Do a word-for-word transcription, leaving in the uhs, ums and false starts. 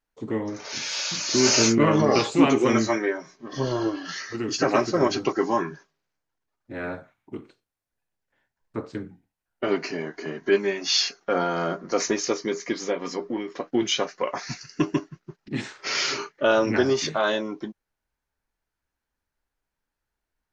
Gut, dann oh, darfst du anfangen. Runde von mir. Oh. Ich darf anfangen, aber ich habe doch gewonnen. Ja, gut. Trotzdem. Okay, okay. Bin ich. Äh, das nächste, was mir jetzt gibt, ist einfach so un unschaffbar. ähm, bin ich ein. Bin